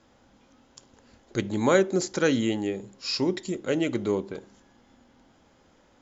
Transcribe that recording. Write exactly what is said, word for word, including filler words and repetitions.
поднимает настроение шутки анекдоты